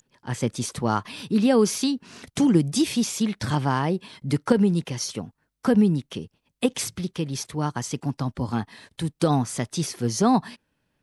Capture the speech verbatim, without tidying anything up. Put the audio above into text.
à cette histoire. Il y a aussi tout le difficile travail de communication, communiquer, expliquer l'histoire à ses contemporains, tout en satisfaisant